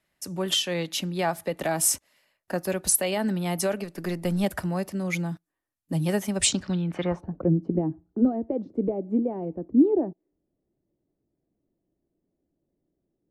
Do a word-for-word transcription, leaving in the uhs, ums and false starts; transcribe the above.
больше, чем я в пять раз, который постоянно меня одергивает и говорит: да нет, кому это нужно? Да нет, это вообще никому не интересно, кроме тебя. Но опять же тебя отделяет от мира.